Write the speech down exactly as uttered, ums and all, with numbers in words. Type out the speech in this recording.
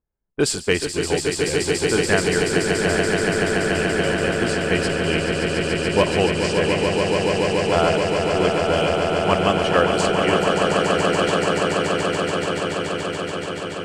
This is basically holding this is down here. This is basically what holds uh, one month chart.